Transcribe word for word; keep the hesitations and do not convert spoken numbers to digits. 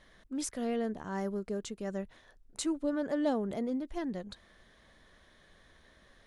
Miss Claire and I will go together, two women alone and independent.